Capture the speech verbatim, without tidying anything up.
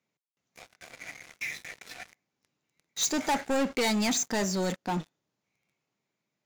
что такое пионерская зорька?